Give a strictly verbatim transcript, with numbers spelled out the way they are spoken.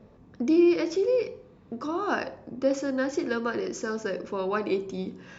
they actually got there's a Nasi-Lemak that sells like for one eighty